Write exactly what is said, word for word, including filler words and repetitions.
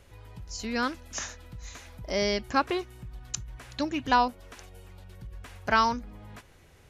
Cyan. äh, Purple. Dunkelblau. Braun.